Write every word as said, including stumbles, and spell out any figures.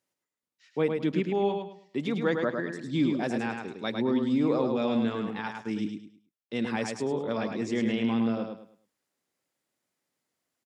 Wait, Wait do people, did you, did you break, break records? records? You, as an athlete. Like, like were you a well-known athlete in high school? Or, like, is your name on the